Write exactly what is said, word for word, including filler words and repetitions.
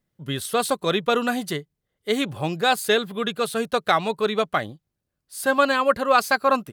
ବିଶ୍ୱାସ କରିପାରୁ ନାହିଁ ଯେ ଏହି ଭଙ୍ଗା ସେଲ୍‌ଫଗୁଡ଼ିକ ସହିତ କାମ କରିବା ପାଇଁ ସେମାନେ ଆମଠାରୁ ଆଶା କରନ୍ତି।